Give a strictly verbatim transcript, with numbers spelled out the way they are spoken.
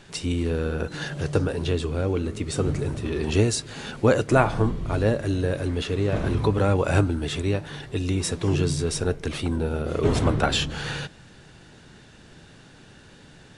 التي تم إنجازها والتي بصدد الإنجاز، وإطلاعهم على المشاريع الكبرى وأهم المشاريع اللي ستنجز سنة ألفين وثمانية عشر.